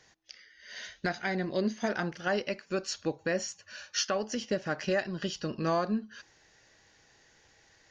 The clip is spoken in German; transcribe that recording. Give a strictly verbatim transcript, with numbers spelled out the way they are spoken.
Nach einem Unfall am Dreieck Würzburg West staut sich der Verkehr in Richtung Norden